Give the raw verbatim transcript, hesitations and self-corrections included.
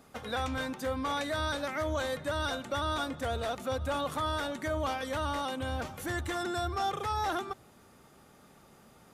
لمنت ما يا العويد البان تلفت الخلق وعيانه في كل مرة